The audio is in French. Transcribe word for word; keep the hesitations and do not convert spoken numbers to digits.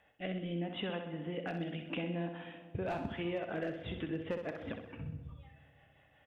Elle est naturalisée américaine peu après à la suite de cette action.